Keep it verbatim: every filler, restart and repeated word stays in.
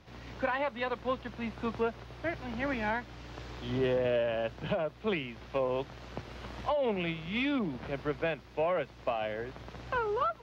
Could I have the other poster, please, Kukla? Certainly. Here we are. Yes. Uh, please, folks. Only you can prevent forest fires. I love